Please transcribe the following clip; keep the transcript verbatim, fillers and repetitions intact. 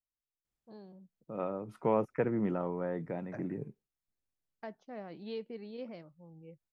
हम्म। अ, उसको ऑस्कर भी मिला हुआ है एक गाने के लिए। अच्छा, ये फिर ये है होंगे।